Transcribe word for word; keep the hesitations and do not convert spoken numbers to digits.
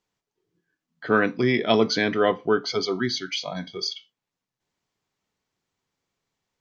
Currently, Alexandrov works as a research scientist.